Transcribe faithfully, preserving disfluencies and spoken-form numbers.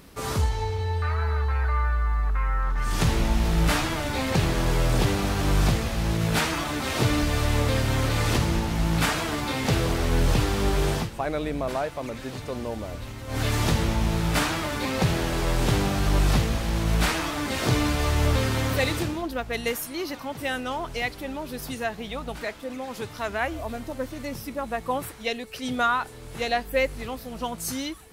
Finally in my life, I'm a digital nomad. Salut tout le monde, je m'appelle Leslie, j'ai trente et un ans et actuellement je suis à Rio, donc actuellement je travaille. En même temps, passer des super vacances, il y a le climat, il y a la fête, les gens sont gentils.